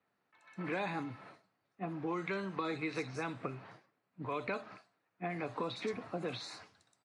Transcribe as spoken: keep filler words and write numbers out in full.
Graham, emboldened by his example, got up and accosted others.